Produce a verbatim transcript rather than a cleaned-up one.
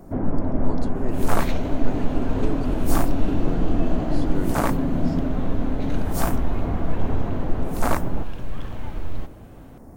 Alternatively, by making loyalty sturdy